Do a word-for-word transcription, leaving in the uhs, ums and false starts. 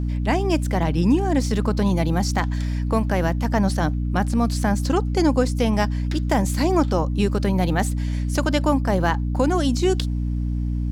来月からリニューアルすることになりました。今回は高野さん、松本さん揃ってのご出演が一旦最後ということになります。そこで今回はこの移住